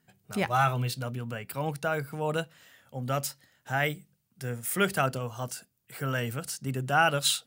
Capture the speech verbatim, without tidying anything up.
Nou, ja. Waarom is Nabil B. kroongetuige geworden? Omdat hij de vluchtauto had geleverd die de daders